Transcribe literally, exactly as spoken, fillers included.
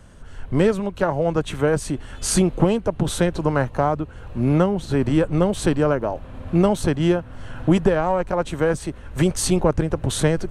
Mesmo que a Honda tivesse cinquenta por cento do mercado, não seria, não seria legal. Não seria. O ideal é que ela tivesse vinte e cinco a trinta por cento,